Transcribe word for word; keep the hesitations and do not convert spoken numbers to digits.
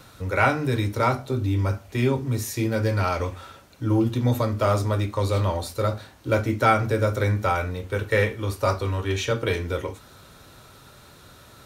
Un grande ritratto di Matteo Messina Denaro, l'ultimo fantasma di Cosa Nostra, latitante da trenta anni, perché lo Stato non riesce a prenderlo.